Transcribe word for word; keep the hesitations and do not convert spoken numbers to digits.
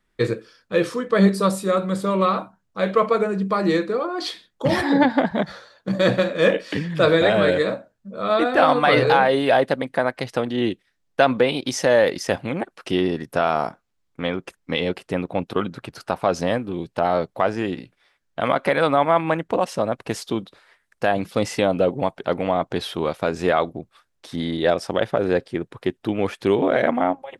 Beleza. Aí fui para a rede social do meu celular, aí propaganda de palheta. Eu acho, como? É? Tá vendo aí como é que É. é? Ah, Então, rapaz, mas é. aí, aí também cai na questão de. Também isso é, isso é ruim, né? Porque ele tá meio que, meio que tendo controle do que tu tá fazendo, tá quase. É uma, querendo ou não, é uma manipulação, né? Porque se tu tá influenciando alguma, alguma pessoa a fazer algo que ela só vai fazer aquilo porque tu mostrou, é uma